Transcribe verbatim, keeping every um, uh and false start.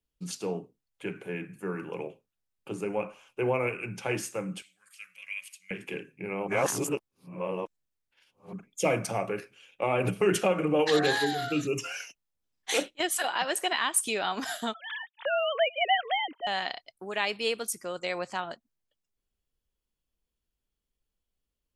and still get paid very little because they want they want to entice them to work their butt off to make it. You know, that's the uh, side topic. Uh, I know we're talking about where to visit. Yeah, so I was going to ask you, um, uh, would I be able to go there without